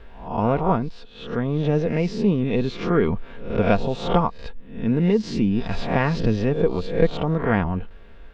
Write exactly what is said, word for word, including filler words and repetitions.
All at once, strange as it may seem, it is true, the vessel stopped in the mid-sea as fast as if it was fixed on the ground.